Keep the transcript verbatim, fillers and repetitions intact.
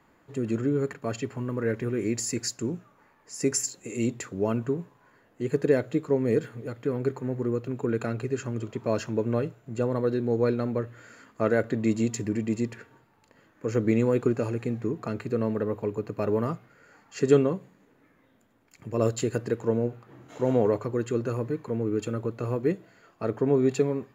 জরুরি বিভাগের পাঁচটি ফোন নম্বরের একটি হলো eight six two six eight one two. এক্ষেত্রে একটি ক্রমের একটি অঙ্কের ক্রম পরিবর্তন করলে কাঙ্ক্ষিত সংযোগটি পাওয়া সম্ভব নয়। যেমন আমরা যদি মোবাইল নাম্বার আর একটি ডিজিট দুটি ডিজিট পরস্পর বিনিময় করি তাহলে কিন্তু কাঙ্ক্ষিত নম্বরে আমরা কল করতে পারবো না। সেজন্য বলা হচ্ছে এক্ষেত্রে ক্রম ক্রম রক্ষা করে চলতে হবে, ক্রম বিবেচনা করতে হবে। আর ক্রম বিবেচনা